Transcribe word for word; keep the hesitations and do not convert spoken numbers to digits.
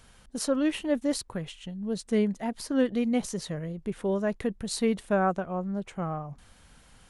The solution of this question was deemed absolutely necessary before they could proceed farther on the trial.